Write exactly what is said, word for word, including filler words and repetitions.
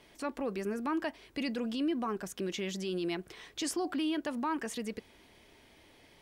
про бизнес-банка перед другими банковскими учреждениями. Число клиентов банка среди